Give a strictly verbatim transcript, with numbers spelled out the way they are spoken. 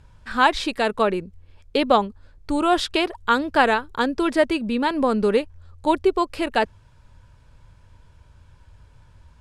হার স্বীকার করেন এবং তুরস্কের আঙ্কারা আন্তর্জাতিক বিমানবন্দরে কর্তৃপক্ষের কাছে